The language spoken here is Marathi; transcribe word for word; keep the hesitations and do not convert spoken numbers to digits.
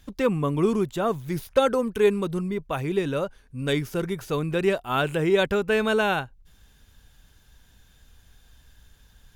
ते मंगळुरूच्या विस्टाडोम ट्रेनमधून मी पाहिलेलं नैसर्गिक सौंदर्य आजही आठवतंय मला.